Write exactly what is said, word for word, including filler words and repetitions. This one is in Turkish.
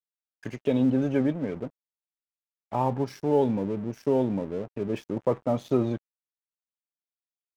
Çocukken İngilizce bilmiyordum. A, bu şu olmalı, bu şu olmalı ya da, işte, ufaktan sözlük